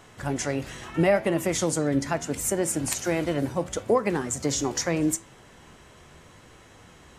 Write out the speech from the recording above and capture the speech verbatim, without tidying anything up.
country. American officials are in touch with citizens stranded and hope to organize additional trains.